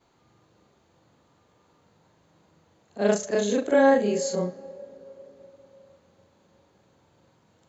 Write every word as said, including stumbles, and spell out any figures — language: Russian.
расскажи про алису